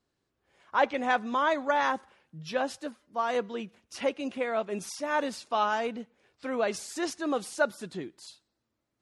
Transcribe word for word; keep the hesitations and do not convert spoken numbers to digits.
I can have my wrath justifiably taken care of and satisfied through a system of substitutes.